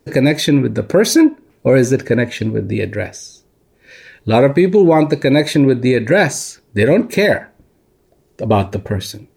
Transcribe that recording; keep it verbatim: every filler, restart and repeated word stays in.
connection with the person, or is it connection with the address? A lot of people want the connection with the address. They don't care about the person.